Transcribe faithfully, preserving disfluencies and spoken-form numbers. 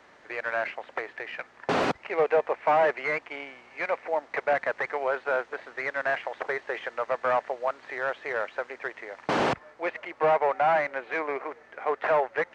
The International Space Station. Kilo Delta five, Yankee Uniform Quebec, I think it was. Uh, this is the International Space Station, November Alpha one, Sierra Sierra, seventy-three to you. Whiskey Bravo nine, Zulu Hotel Victor.